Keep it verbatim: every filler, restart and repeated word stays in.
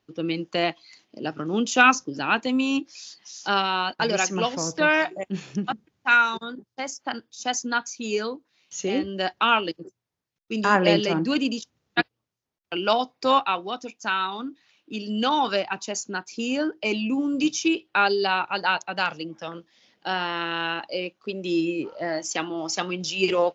assolutamente la pronuncia, scusatemi. Uh, allora, Gloucester, Town, Chestnut, Chestnut Hill sì. and Arlington. Quindi Arlington. Le due di dicembre, l'otto a Watertown, il nove a Chestnut Hill e l'undici alla, ad, ad Arlington. Uh, e quindi uh, siamo, siamo in giro